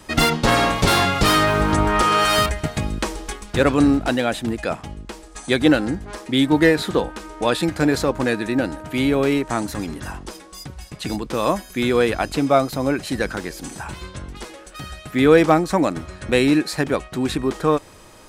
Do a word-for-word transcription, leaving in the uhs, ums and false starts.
여러분 안녕하십니까? 여기는 미국의 수도 워싱턴에서 보내드리는 브이오에이 방송입니다. 지금부터 브이오에이 아침 방송을 시작하겠습니다. 브이오에이 방송은 매일 새벽 두 시부터